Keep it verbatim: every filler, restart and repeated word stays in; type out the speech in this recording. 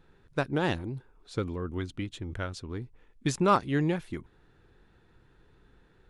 "That man," said Lord Wisbeach impassively, "is not your nephew."